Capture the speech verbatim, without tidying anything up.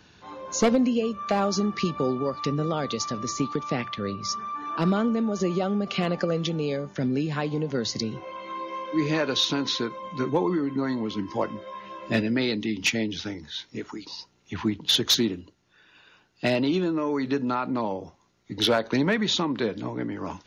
seventy-eight thousand people worked in the largest of the secret factories. Among them was a young mechanical engineer from Lehigh University. We had a sense that, that what we were doing was important, and it may indeed change things if we, if we succeeded. And even though we did not know exactly, maybe some did, don't get me wrong,